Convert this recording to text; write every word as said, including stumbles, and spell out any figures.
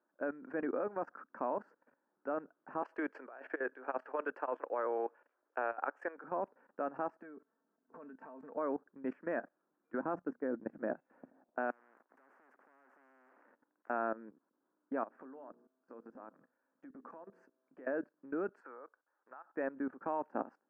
ähm, wenn du irgendwas kaufst, dann hast du zum Beispiel, du hast hunderttausend Euro äh, Aktien gekauft, dann hast du hunderttausend Euro nicht mehr. Du hast das Geld nicht mehr. Ähm, das ist quasi ähm, ja, verloren, sozusagen. Du bekommst Geld nur zurück, nachdem du verkauft hast.